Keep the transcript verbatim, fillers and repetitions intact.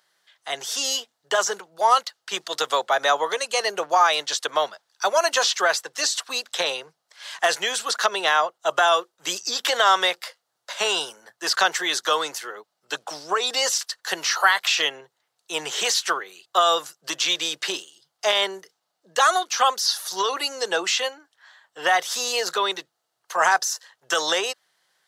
And he doesn't want people to vote by mail. We're going to get into why in just a moment. I want to just stress that this tweet came as news was coming out about the economic pain this country is going through, the greatest contraction in history of the G D P. And Donald Trump's floating the notion that he is going to perhaps delay